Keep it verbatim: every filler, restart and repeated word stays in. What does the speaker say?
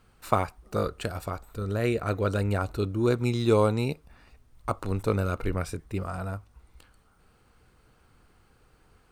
fatto, cioè ha fatto, lei ha guadagnato due milioni appunto nella prima settimana.